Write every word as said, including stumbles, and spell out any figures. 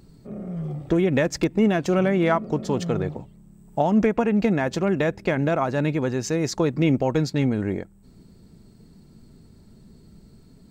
तो ये डेथ्स कितनी नेचुरल है ये आप खुद सोच कर देखो। ऑन पेपर इनके नेचुरल डेथ के अंडर आ जाने की वजह से इसको इतनी इंपॉर्टेंस नहीं मिल रही है।